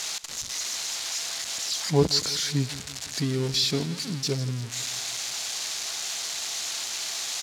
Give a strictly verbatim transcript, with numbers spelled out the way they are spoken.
Вот скажи, ты во всем идеальна.